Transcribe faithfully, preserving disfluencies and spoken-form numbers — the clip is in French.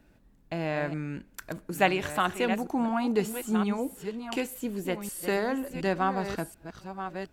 Euh, ouais. Vous allez ressentir beaucoup moins de signaux que si vous êtes seul devant votre